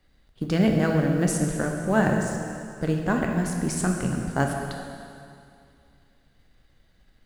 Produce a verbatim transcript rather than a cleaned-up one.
He didn't know what a misanthrope was, but he thought it must be something unpleasant.